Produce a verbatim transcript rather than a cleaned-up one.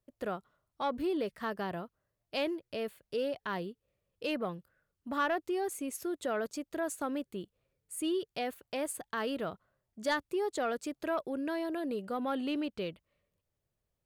କ୍ଷେତ୍ର ଅଭିଲେଖାଗାର, N F A I ଏବଂ ଭାରତୀୟ ଶିଶୁ ଚଳଚ୍ଚିତ୍ର ସମିତି ସି ଏଫ୍ ଏସ୍ ଆଇ ର ଜାତୀୟ ଚଳଚ୍ଚିତ୍ର ଉନ୍ନୟନ ନିଗମ ଲିମିଟେଡ୍